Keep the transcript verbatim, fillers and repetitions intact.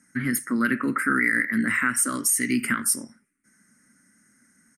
his political career in the Hasselt City Council.